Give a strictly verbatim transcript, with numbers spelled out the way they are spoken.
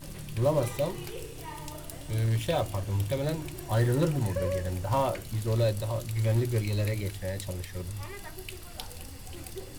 Bulamazsam e, şey yapardım. Muhtemelen ayrılırdım o bölgeden. Daha izole, daha güvenli bölgelere geçmeye çalışıyordum.